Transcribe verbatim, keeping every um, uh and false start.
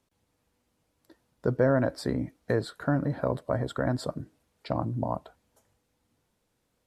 The baronetcy is currently held by his grandson, John Mott.